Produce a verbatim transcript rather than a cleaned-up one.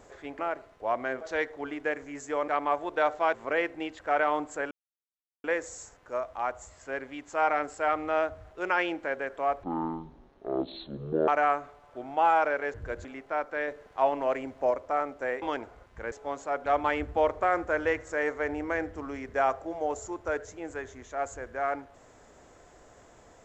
Fiind clari, oameni cei cu lideri vizioni, am avut de-a face vrednici care au înțeles că ați servit țara înseamnă, înainte de toate, asumarea cu mare responsabilitate a unor importante mâini. Responsabilă, mai importantă lecție a evenimentului de acum o sută cincizeci și șase de ani